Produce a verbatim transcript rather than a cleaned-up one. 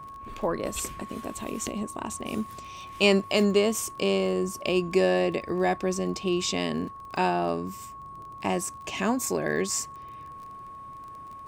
Porges, I think that's how you say his last name. And and this is a good representation of, as counselors,